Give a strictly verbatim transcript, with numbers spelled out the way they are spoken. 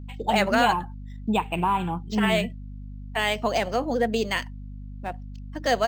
ของแอมก็อยากอยากกันได้เนาะใช่ใช่ของแอมก็คงจะบินอะแบบถ้าเกิดว่า